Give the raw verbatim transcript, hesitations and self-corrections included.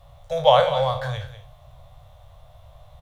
กูบอกให้มึงเอามาคืน